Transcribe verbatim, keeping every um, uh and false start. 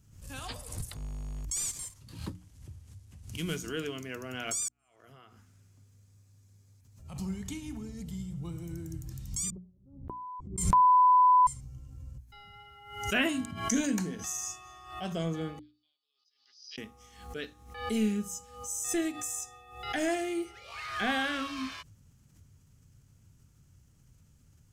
Help? You must really want me to run out of power, huh? A boogie woogie woo. Thank goodness! I thought I was gonna get but it's six A M